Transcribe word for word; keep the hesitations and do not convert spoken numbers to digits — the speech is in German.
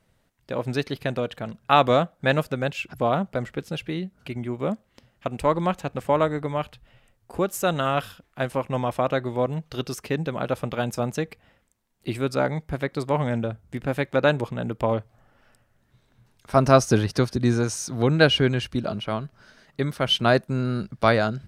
der offensichtlich kein Deutsch kann. Aber Man of the Match war beim Spitzenspiel gegen Juve, hat ein Tor gemacht, hat eine Vorlage gemacht, kurz danach einfach nochmal Vater geworden, drittes Kind im Alter von dreiundzwanzig. Ich würde sagen, perfektes Wochenende. Wie perfekt war dein Wochenende, Paul? Fantastisch. Ich durfte dieses wunderschöne Spiel anschauen. Im verschneiten Bayern.